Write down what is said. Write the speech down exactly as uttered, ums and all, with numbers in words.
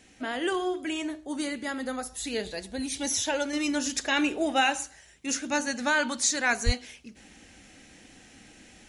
Ma Lublin, uwielbiamy do was przyjeżdżać. Byliśmy z szalonymi nożyczkami u was już chyba ze dwa albo trzy razy. I